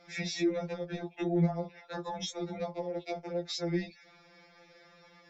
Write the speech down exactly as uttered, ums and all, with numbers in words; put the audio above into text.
Ofici una també octogonal que consta d'una porta per accedir.